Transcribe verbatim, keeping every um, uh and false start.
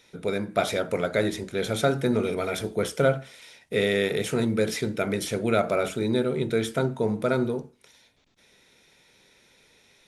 pueden pasear por la calle sin que les asalten, no les van a secuestrar. Eh, es una inversión también segura para su dinero y entonces están comprando